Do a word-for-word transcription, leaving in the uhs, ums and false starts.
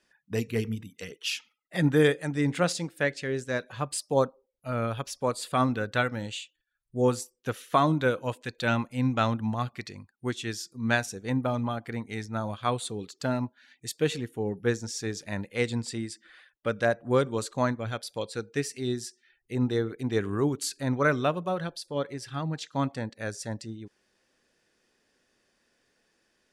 they gave me the edge. And the and the interesting fact here is that HubSpot, uh, HubSpot's founder, Dharmesh, was the founder of the term inbound marketing, which is massive. Inbound marketing is now a household term, especially for businesses and agencies. But that word was coined by HubSpot. So this is in their in their roots. And what I love about HubSpot is how much content, as Santi